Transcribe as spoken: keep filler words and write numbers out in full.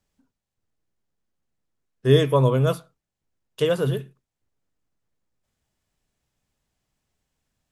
Sí, cuando vengas, ¿qué ibas a decir?